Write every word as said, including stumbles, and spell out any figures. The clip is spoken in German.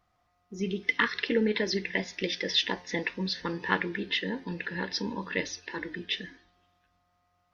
Sie liegt acht Kilometer südwestlich des Stadtzentrums von Pardubice und gehört zum Okres Pardubice.